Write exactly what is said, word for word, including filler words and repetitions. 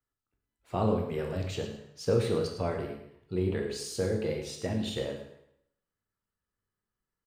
Following the election, Socialist Party leader Sergei Stanishev